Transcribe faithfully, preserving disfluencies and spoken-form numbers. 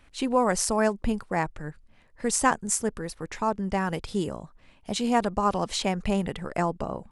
She wore a soiled pink wrapper. Her satin slippers were trodden down at heel, and she had a bottle of champagne at her elbow.